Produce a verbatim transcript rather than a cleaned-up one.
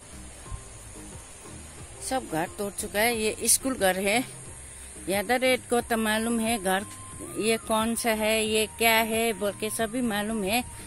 सब घर तोड़ चुका है। ये स्कूल घर है। यादव रेड को तो मालूम है घर ये कौन सा है, ये क्या है बोल के सभी मालूम है।